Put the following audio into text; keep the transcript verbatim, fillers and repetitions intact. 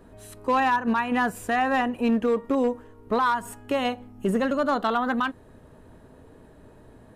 square minus seven into two plus কে is equal two কত, তাহলে আমাদের মান